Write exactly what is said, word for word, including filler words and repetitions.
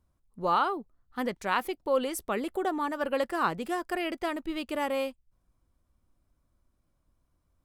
Wow! அந்த traffic police பள்ளிக்கூட மாணவர்களுக்கு அதிக அக்கறை எடுத்து அனுப்பி வைக்கிறாரே!